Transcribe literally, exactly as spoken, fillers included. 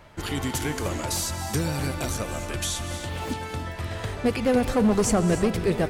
ვხედით რეკლამას და არა ახალ ამბებს. მე კიდევ ერთხელ მოგესალმებით, პირდაპირ